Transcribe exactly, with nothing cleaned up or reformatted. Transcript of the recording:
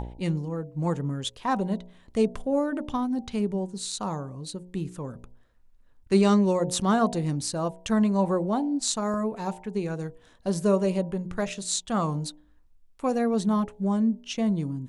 In Lord Mortimer's cabinet they poured upon the table the sorrows of Beethorpe. The young lord smiled to himself, turning over one sorrow after the other as though they had been precious stones, for there was not one genuine